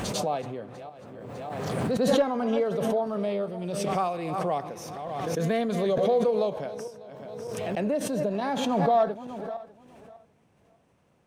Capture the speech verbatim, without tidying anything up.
slide here. This gentleman here is the former mayor of a municipality in Caracas. His name is Leopoldo Lopez. And this is the National Guard.